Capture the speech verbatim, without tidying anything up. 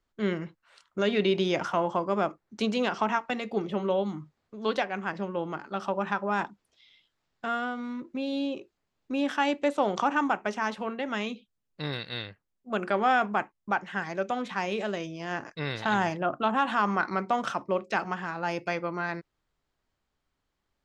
อืมแล้วอยู่ดีๆอ่ะเขาเขาก็แบบจริงๆอ่ะเขาทักไปในกลุ่มชมรมรู้จักกันผ่านชมรมอ่ะแล้วเขาก็ทักว่าเอ่มมีมีใครไปส่งเขาทำบัตรประชาชนได้ไหมอืมอืมเหมือนกับว่าบัตรบัตรหายเราต้องใช้อะไรเงี้ยใช่อืมอืมแล้วแล้วถ้าทำอ่ะมันต้องขับรถจากมหาลัยไปประมาณ